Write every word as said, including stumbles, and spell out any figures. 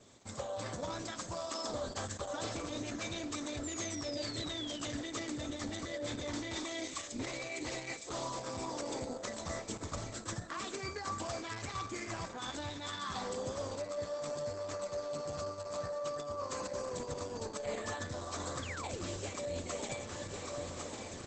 Wonderful. Something mini, mini, mini, mini, mini, mini, mini, mini, mini, mini, mini, mini, fool. I give you a phone, I don't give you a phone now.